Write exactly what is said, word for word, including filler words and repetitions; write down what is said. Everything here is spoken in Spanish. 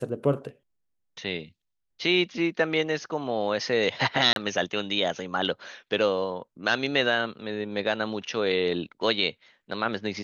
hacer deporte. Sí. Sí, sí, también es como ese de, "Jaja, me salté un día, soy malo", pero a mí me da, me, me gana mucho el, oye, no mames, no hiciste